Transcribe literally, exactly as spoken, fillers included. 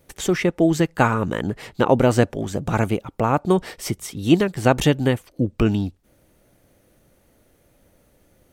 což je pouze kámen, na obraze pouze barvy a plátno, sice jinak zabředne v úplný